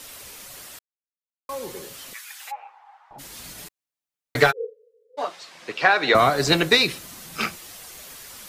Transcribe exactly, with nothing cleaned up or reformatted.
I got what? The caviar is in the beef.